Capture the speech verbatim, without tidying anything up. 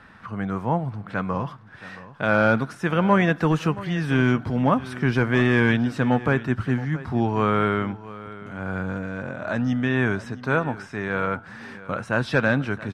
premier novembre, donc la mort. Euh, donc c'est vraiment une hétéro-surprise euh, pour moi, parce que j'avais euh, initialement pas été prévu pour euh, euh, animer euh, cette heure, donc c'est euh, voilà, c'est un challenge que